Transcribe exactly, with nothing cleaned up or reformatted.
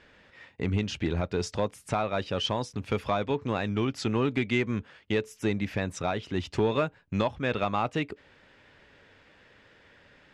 Im Hinspiel hatte es trotz zahlreicher Chancen für Freiburg nur ein null zu null gegeben. Jetzt sehen die Fans reichlich Tore, noch mehr Dramatik.